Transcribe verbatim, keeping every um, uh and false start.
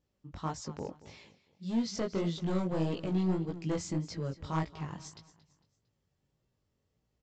Impossible. You said there's no way anyone would listen to a podcast.